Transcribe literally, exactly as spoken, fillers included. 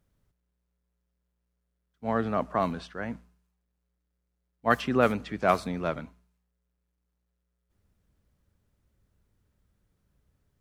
Tomorrow is not promised, right? March eleventh, two thousand eleven.